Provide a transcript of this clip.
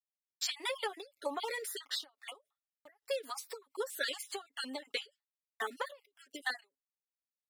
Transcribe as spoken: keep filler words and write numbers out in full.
చెన్నైలోని Kumaran silk shop లో ప్రతి వస్తువుకు సైజ్ చార్ట్ ఉందంటే నమ్మలేకపోతున్నారు.